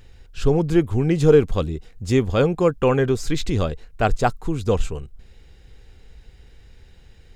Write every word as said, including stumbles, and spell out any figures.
সমুদ্রে ঘূর্ণিঝড়ের ফলে যে ভয়ঙ্কর টর্নেডো সৃষ্টি হয় তার চাক্ষুষ দর্শন